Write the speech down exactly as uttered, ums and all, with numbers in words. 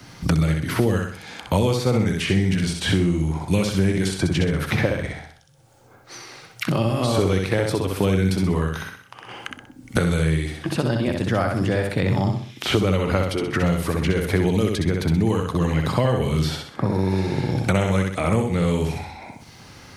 the night before. All of a sudden, it changes to Las Vegas to J F K. Oh. So they canceled the flight into Newark, and they... So then you have to drive from J F K home? So then I would have to drive from J F K, well, no, to get to Newark, where my car was. Oh. And I'm like, I don't know